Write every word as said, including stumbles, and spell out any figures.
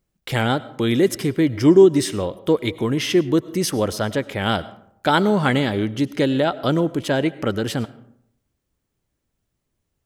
खेळांत पयलेच खेपे जूडो दिसलो तो एकुणीसशें बत्तीस वर्साच्या खेळांत, कानो हाणें आयोजीत केल्ल्या अनौपचारीक प्रदर्शनांत.